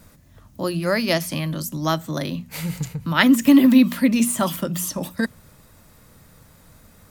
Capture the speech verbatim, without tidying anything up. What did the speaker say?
Well, your yes and was lovely. Mine's going to be pretty self-absorbed.